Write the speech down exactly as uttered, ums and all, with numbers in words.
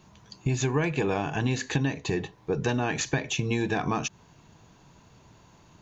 He's a regular and he's connected, but then I expect you knew that much.